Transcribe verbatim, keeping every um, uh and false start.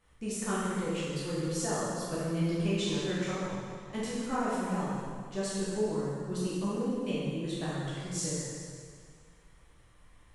These contradictions were themselves but an indication of her trouble, and to cry for help just before was the only thing he was bound to consider.